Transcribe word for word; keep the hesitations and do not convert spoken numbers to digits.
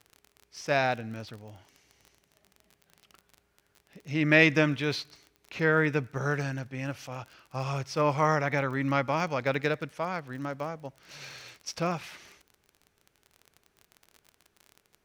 sad and miserable. He made them just carry the burden of being a father. Oh, it's so hard. I got to read my Bible. I got to get up at five, read my Bible. It's tough.